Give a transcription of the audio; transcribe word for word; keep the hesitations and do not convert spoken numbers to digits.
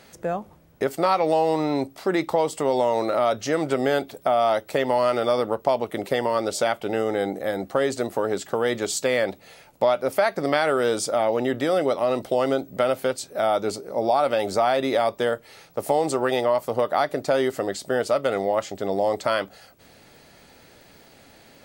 Bill? If not a loan, pretty close to a loan. Uh, Jim DeMint uh, came on, another Republican came on this afternoon and, and praised him for his courageous stand. But the fact of the matter is, uh, when you're dealing with unemployment benefits, uh, there's a lot of anxiety out there. The phones are ringing off the hook. I can tell you from experience, I've been in Washington a long time.